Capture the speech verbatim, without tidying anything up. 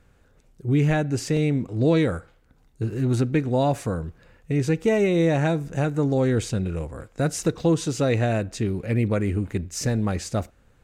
We had the same lawyer. It was a big law firm. And he's like, yeah, yeah, yeah, have, have the lawyer send it over. That's the closest I had to anybody who could send my stuff.